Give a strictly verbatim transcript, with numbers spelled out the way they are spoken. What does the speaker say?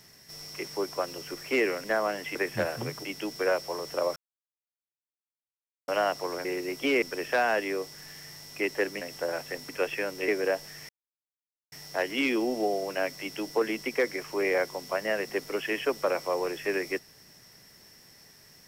que fue cuando surgieron, estaban en empresas vituperadas por los trabajadores, por los de, de quién, empresarios, que terminan esta situación de quiebra. Allí hubo una actitud política que fue acompañar este proceso para favorecer el que